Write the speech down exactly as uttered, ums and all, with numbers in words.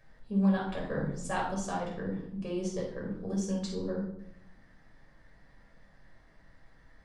He went up to her, sat beside her, gazed at her, listened to her.